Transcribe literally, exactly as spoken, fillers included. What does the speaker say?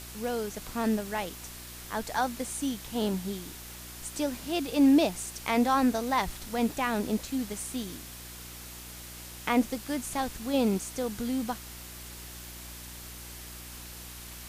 rose upon the right, out of the sea came he, still hid in mist, and on the left went down into the sea. And the good south wind still blew by